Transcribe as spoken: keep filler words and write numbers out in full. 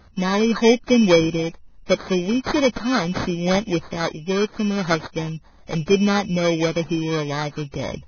Molly hoped and waited, but for weeks at a time she went without word from her husband and did not know whether he were alive or dead.